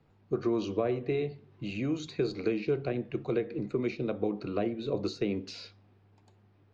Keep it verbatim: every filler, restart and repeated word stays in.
Rosweyde used his leisure time to collect information about the lives of the saints.